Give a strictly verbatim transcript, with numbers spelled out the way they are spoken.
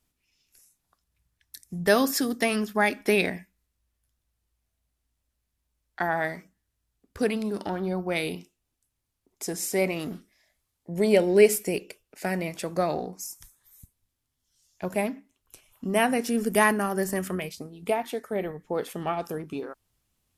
Those two things right there are putting you on your way to setting realistic financial goals. Okay? Now that you've gotten all this information, you got your credit reports from all three bureaus.